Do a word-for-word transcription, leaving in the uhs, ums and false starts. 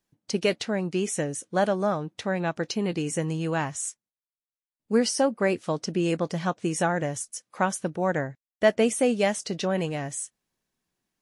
to get touring visas, let alone touring opportunities in the U S. We're so grateful to be able to help these artists cross the border, that they say yes to joining us.